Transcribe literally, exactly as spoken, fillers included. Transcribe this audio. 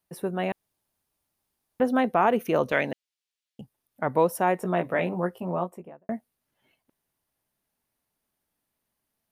this with my how does my body feel during the day? Are both sides of my brain working well together?